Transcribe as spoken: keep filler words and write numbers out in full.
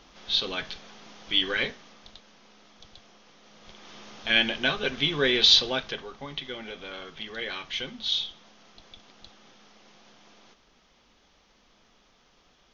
select V-Ray. And now that V-Ray is selected, we're going to go into the V-Ray options.